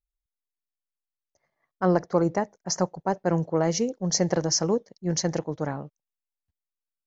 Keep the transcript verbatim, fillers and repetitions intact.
En l'actualitat està ocupat per un col·legi, un centre de salut i un centre cultural.